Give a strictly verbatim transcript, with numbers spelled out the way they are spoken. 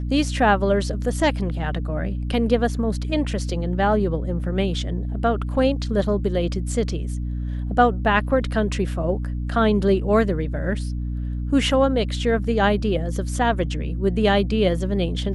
These travelers of the second category can give us most interesting and valuable information about quaint little belated cities, about backward country folk, kindly or the reverse, who show a mixture of the ideas of savagery with the ideas of an ancient